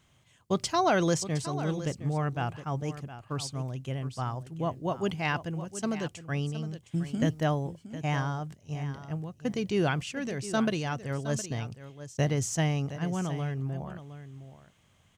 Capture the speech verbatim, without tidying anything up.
Well, tell our listeners well, tell a little bit more about how they could personally get involved. What what would happen? What's some of the training mm-hmm. that they'll mm-hmm. have, and, and what could they do? I'm sure there's somebody out there listening that is saying, I want to learn more.